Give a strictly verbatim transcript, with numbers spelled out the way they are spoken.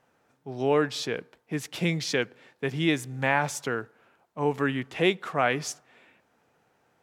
lordship, his kingship, that he is master over you. Take Christ